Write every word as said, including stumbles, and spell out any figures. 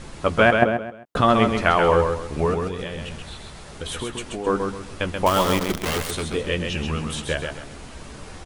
a back conning tower were the engines, a switchboard, and finally the berths of the engine room staff.